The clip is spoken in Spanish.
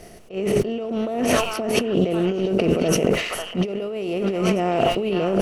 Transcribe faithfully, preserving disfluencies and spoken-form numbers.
es lo más fácil del mundo que hay por hacer. Yo lo veía y yo decía, uy, no,